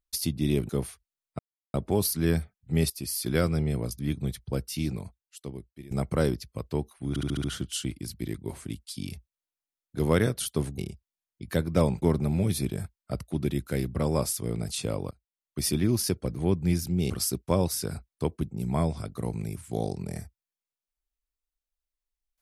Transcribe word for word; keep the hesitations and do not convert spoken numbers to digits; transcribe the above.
деревьев, а после вместе с селянами воздвигнуть плотину, чтобы перенаправить поток, вышедший из берегов реки. Говорят, что в ней, и когда он в горном озере, откуда река и брала свое начало, поселился подводный змей, просыпался, то поднимал огромные волны.